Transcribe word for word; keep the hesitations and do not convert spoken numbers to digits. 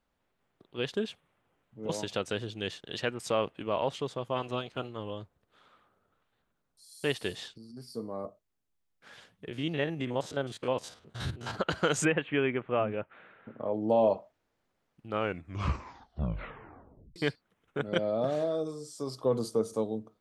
Richtig? Wusste ich Ja. tatsächlich nicht. Ich hätte zwar über Ausschlussverfahren sagen können, aber richtig. Siehst du mal. Wie nennen die Moslems Gott? Sehr schwierige Frage. Allah. Nein. Ja, das ist, das ist Gotteslästerung.